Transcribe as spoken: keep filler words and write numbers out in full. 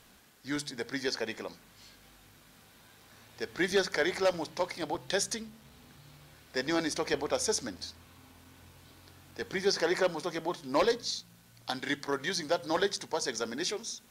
used in the previous curriculum. The previous curriculum was talking about testing. The new one is talking about assessment. The previous curriculum was talking about knowledge and reproducing that knowledge to pass examinations.